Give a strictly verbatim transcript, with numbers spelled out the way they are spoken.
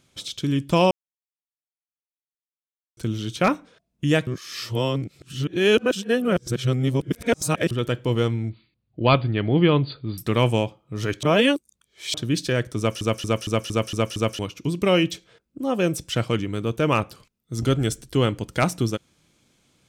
czyli to styl życia, jak już on że tak powiem, ładnie mówiąc, zdrowo żyć. Oczywiście, jak to zawsze, zawsze, zawsze, zawsze, zawsze, zawsze, zawsze uzbroić, no więc przechodzimy do tematu. Zgodnie z tytułem podcastu